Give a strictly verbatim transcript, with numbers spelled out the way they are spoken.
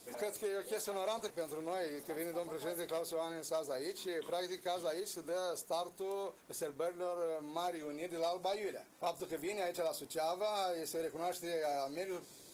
Cred că e o chestie onorantă pentru noi că vine domnul președinte Claus Iohannis azi aici. Practic azi aici se dă startul sărbărilor Marii Uniri de la Alba Iulia. Faptul că vine aici la Suceava este o recunoaștere a meriului